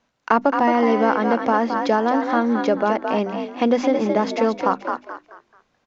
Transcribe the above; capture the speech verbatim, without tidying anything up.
Apa Paya Lebar Underpass, Jalan Hang Jebat and Henderson Industrial Park.